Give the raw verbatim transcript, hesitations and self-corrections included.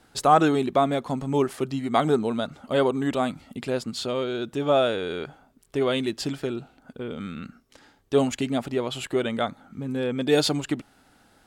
startede jo egentlig bare med at komme på mål, fordi vi manglede en målmand, og jeg var den nye dreng i klassen, så øh, det, var, øh, det var egentlig et tilfælde. Øh, det var måske ikke engang, fordi jeg var så skør dengang, men, øh, men det er så måske